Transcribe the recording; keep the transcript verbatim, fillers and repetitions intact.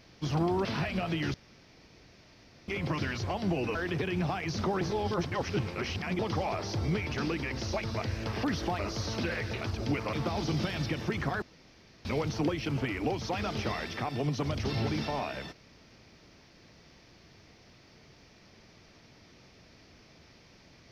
Hang on to your... Game Brothers humble the hard-hitting high scores over the Shangle Lacrosse Major League excitement. Free spike segment with a thousand fans get free card. No installation fee, low sign-up charge, compliments of Metro twenty-five.